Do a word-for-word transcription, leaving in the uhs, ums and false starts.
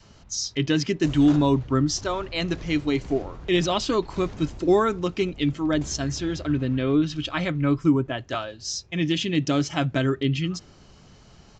It does get the dual mode Brimstone and the Paveway four. It is also equipped with forward-looking infrared sensors under the nose, which I have no clue what that does. In addition, it does have better engines.